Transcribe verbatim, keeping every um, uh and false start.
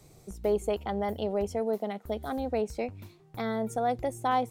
It's basic. And then eraser, we're going to click on eraser and select the size